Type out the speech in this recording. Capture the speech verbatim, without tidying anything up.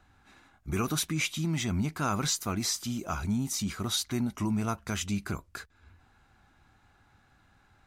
Bylo to spíš tím, že měkká vrstva listí a hníjících rostlin tlumila každý krok.